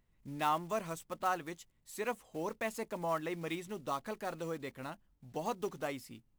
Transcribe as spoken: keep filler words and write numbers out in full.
ਨਾਮਵਰ ਹਸਪਤਾਲ ਵਿੱਚ ਸਿਰਫ਼ ਹੋਰ ਪੈਸੇ ਕਮਾਉਣ ਲਈ ਮਰੀਜ਼ ਨੂੰ ਦਾਖ਼ਲ ਕਰਦੇ ਹੋਏ ਦੇਖਣਾ ਬਹੁਤ ਦੁਖਦਾਈ ਸੀ।